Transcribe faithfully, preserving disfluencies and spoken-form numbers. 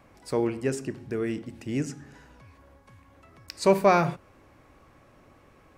So we'll just keep it the way it is. So far,